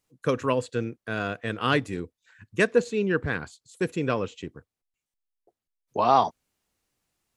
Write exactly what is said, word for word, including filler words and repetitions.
Coach Ralston uh, and I do, get the senior pass. It's fifteen dollars cheaper. Wow.